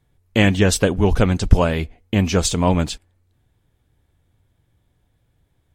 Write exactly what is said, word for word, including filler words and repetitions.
And yes, that will come into play in just a moment.